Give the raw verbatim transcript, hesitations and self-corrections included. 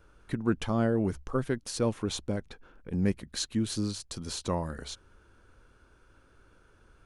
could retire with perfect self-respect and make excuses to the stars.